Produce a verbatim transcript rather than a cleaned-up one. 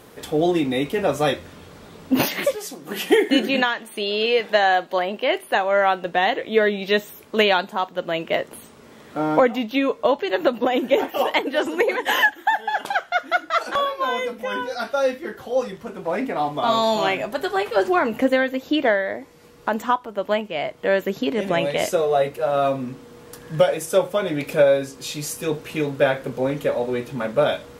totally naked. I was like, this is weird. Did you not see the blankets that were on the bed, or you just lay on top of the blankets? Uh, or did you open up the blankets and just leave it? I don't oh know what the blanket. I thought if you're cold, you put the blanket on. But oh my god! But the blanket was warm because there was a heater on top of the blanket. There was a heated anyway, blanket. So like, um, but it's so funny because she still peeled back the blanket all the way to my butt.